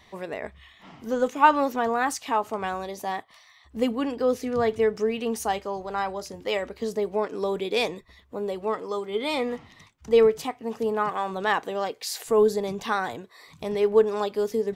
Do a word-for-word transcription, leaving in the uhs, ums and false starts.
over there. The, the problem with my last cow farm island is that they wouldn't go through like their breeding cycle when I wasn't there because they weren't loaded in. When they weren't loaded in, they were technically not on the map. They were like frozen in time, and they wouldn't like go through the